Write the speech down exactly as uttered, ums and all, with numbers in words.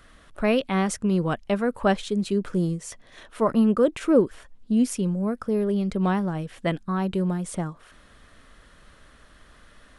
Pray ask me whatever questions you please, for in good truth you see more clearly into my life than I do myself.